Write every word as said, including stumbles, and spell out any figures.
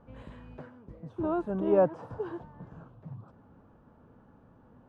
Es funktioniert.